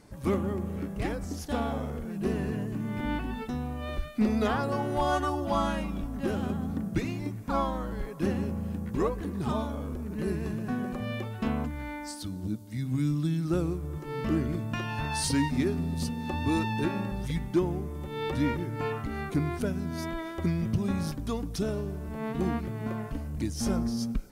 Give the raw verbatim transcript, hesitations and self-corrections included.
Get started. I don't wanna wind up big hearted, broken hearted. So if you really love me, say yes. But if you don't, dear, confess, and please don't tell me it's us